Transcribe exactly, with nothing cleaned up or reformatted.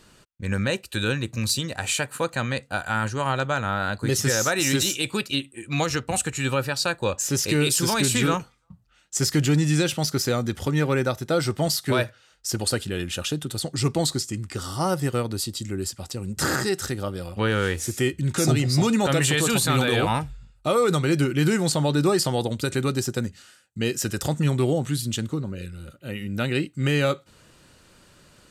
Mais le mec te donne les consignes à chaque fois qu'un mec, un joueur a la balle, un coéquipier a la balle, il lui dit, écoute, moi je pense que tu devrais faire ça, quoi. C'est ce que, et, et souvent ils suivent. Jo- hein. C'est ce que Johnny disait, je pense que c'est un des premiers relais d'Arteta. Je pense que ouais. c'est pour ça qu'il allait le chercher, de toute façon. Je pense que c'était une grave erreur de City de le laisser partir, une très très grave erreur. Oui, oui, oui. C'était une connerie cent pour cent monumentale. Comme Jesus, hein, d'ailleurs. Hein. Ah ouais, non, mais les deux, les deux, ils vont s'en mordre des doigts, ils s'en mordront peut-être les doigts dès cette année. Mais c'était trente millions d'euros en plus, Zinchenko, non mais une dinguerie. Mais euh,